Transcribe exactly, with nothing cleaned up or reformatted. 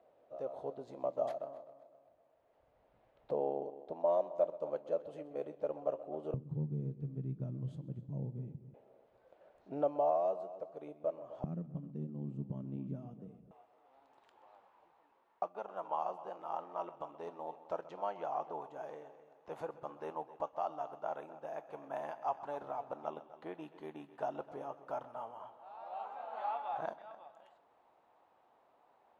ते खुद जिम्मेदार हाँ। तो तमाम तर तवज्जो तुसी मेरी तरफ मरकूज रखोगे तो मेरी गल नूं समझ पाओगे। नमाज तकरीबन हर बंदे नूं जुबानी याद है। अगर नमाज दे नाल नाल बंदे नूं तर्जमा याद हो जाए तो फिर बंदे नूं पता लगता रहिंदा है कि मैं अपने रब नाल किहड़ी किहड़ी गल पिया करना वा।